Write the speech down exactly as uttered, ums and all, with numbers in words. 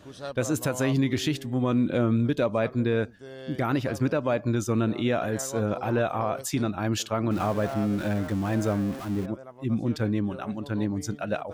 Das ist tatsächlich eine Geschichte, wo man ähm, Mitarbeitende gar nicht als Mitarbeitende, sondern eher als äh, alle äh, ziehen an einem Strang und arbeiten äh, gemeinsam an dem, im Unternehmen und am Unternehmen und sind alle auch